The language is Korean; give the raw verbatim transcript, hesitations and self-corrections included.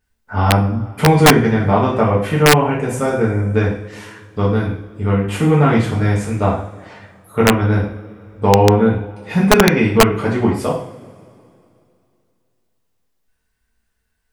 아 평소에 그냥 놔뒀다가 필요할 때 써야 되는데 너는 이걸 출근하기 전에 쓴다. 그러면은 너는 핸드백에 이걸 가지고 있어?